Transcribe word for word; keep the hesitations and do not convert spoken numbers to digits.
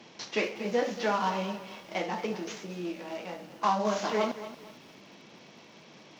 straight. We're just dry and nothing to see, right? And hours straight.